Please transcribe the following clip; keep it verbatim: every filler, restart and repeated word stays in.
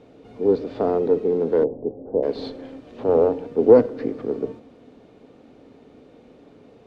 He was the founder of the University Press for the work people of the